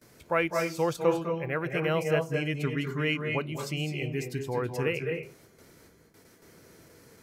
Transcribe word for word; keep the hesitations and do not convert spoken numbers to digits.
sprites, source code, and everything else that's needed to recreate what you've seen in this tutorial today.